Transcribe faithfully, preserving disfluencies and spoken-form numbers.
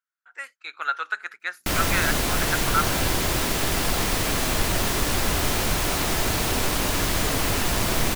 Que con la torta que te quedas, creo que aquí no te quedas con hambre.